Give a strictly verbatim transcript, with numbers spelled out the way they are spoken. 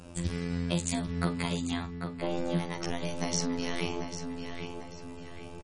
Hecho con cariño, con cariño. La naturaleza es un viaje, es un viaje.